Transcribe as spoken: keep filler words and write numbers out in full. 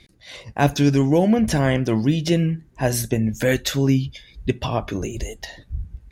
After the Roman time the region has been virtually depopulated.